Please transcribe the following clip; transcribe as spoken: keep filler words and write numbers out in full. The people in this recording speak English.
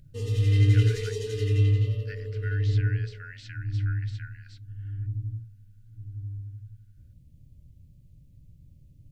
It's very serious, very serious, very serious.